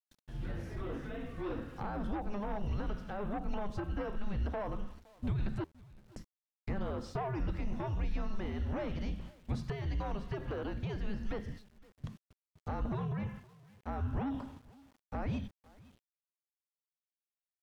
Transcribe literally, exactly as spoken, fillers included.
I was walking along, I was walking along seventh Avenue in Harlem, doing a and a sorry-looking, hungry young man, Raggedy, was standing on a stepladder, and here's his message. I'm hungry, I'm broke, I eat